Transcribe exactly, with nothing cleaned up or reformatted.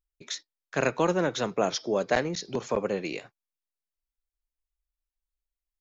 que recorden exemplars coetanis d'orfebreria.